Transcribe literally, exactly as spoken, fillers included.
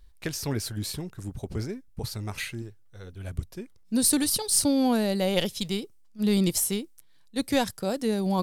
Quelles sont les solutions que vous proposez pour ce marché euh, de la beauté ? Nos solutions sont euh, la R F I D, le N F C, le Q R code euh, ou